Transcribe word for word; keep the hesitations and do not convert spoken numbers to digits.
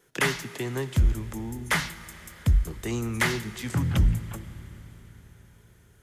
Preto e pena de urubu, não tenho medo de voodoo.